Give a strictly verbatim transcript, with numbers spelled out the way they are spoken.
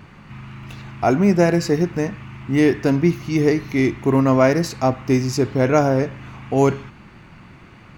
आलमी इदारे सेहत ने ये तंबीह की है कि कोरोना वायरस अब तेज़ी से फैल रहा है और